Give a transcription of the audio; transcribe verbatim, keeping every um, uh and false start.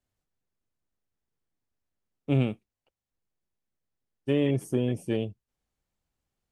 Uhum. Sim, sim, sim.